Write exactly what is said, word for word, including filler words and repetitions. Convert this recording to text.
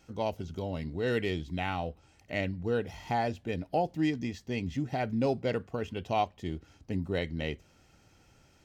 golf is going, where it is now, and where it has been, all three of these things, you have no better person to talk to than Greg Nath.